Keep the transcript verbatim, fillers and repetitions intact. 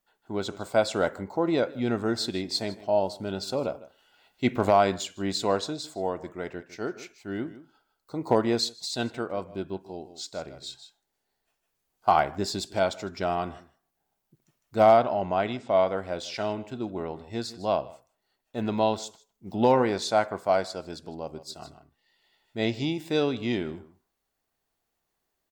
who was a professor at Concordia University, Saint Paul's, Minnesota. He provides resources for the Greater Church through Concordia's Center of Biblical Studies. Hi, this is Pastor John. God Almighty Father has shown to the world His love in the most glorious sacrifice of His beloved Son. May He fill you